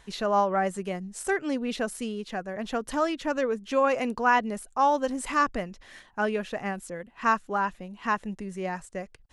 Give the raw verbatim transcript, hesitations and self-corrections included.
We shall all rise again. Certainly we shall see each other, and shall tell each other with joy and gladness all that has happened, Alyosha answered, half laughing, half enthusiastic.